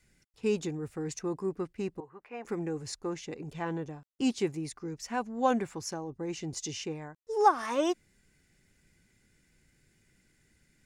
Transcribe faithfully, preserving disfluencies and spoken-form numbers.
Cajun refers to a group of people who came from Nova Scotia in Canada. Each of these groups have wonderful celebrations to share. Like